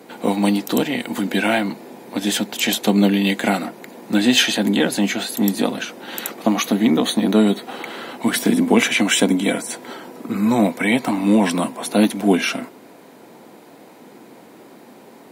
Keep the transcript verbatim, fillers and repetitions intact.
В мониторе выбираем вот здесь вот частоту обновления экрана. Но здесь шестьдесят герц, ничего с этим не сделаешь. Потому что Windows не дает выставить больше, чем шестьдесят герц. Но при этом можно поставить больше.